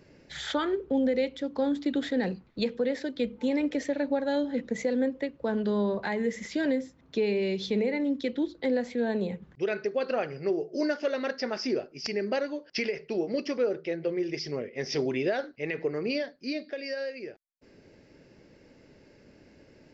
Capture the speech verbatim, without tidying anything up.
son un derecho constitucional y es por eso que tienen que ser resguardados, especialmente cuando hay decisiones que generan inquietud en la ciudadanía. Durante cuatro años no hubo una sola marcha masiva y sin embargo Chile estuvo mucho peor que en dos mil diecinueve en seguridad, en economía y en calidad de vida.